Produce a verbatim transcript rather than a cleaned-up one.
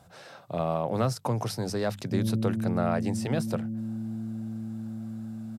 У нас конкурсные заявки даются только на один семестр.